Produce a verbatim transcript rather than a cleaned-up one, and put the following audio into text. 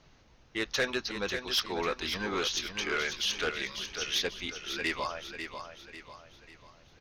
He attended the medical school at the University of Turin, studying with Giuseppe Levi.